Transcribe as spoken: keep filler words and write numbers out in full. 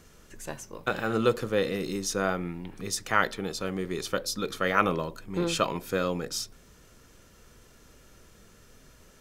successful. And the look of it is um, is a character in its own movie. It's, it looks very analogue. I mean, mm. it's shot on film. It's